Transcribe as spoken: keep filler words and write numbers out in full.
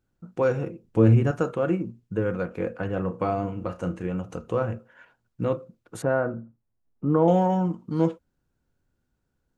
Puedes, puedes ir a tatuar y de verdad que allá lo pagan bastante bien los tatuajes. No, o sea, no, no